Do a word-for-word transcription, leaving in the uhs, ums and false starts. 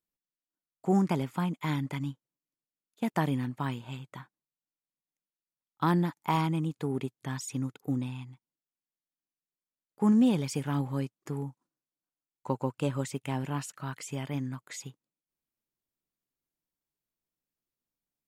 Kuuntele vain ääntäni ja tarinan vaiheita. Anna ääneni tuudittaa sinut uneen. Kun mielesi rauhoittuu, koko kehosi käy raskaaksi ja rennoksi.